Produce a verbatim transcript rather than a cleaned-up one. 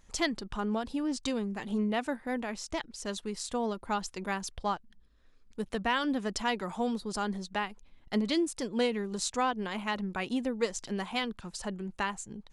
intent upon what he was doing that he never heard our steps as we stole across the grass plot. With the bound of a tiger, Holmes was on his back, and an instant later Lestrade and I had him by either wrist and the handcuffs had been fastened.